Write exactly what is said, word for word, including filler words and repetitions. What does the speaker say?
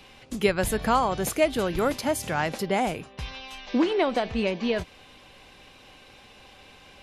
Give us a call to schedule your test drive today. We know that the idea of